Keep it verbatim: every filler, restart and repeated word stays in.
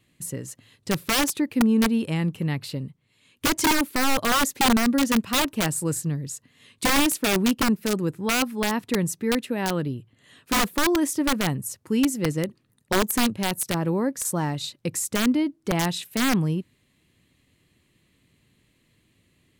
to foster community and connection. Get to know fellow O S P members and podcast listeners. Join us for a weekend filled with love, laughter, and spirituality. For a full list of events, please visit oldstpats.org slash extended dash family